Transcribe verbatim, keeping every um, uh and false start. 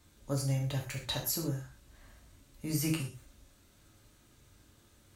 was named after Tetsuo Uziki.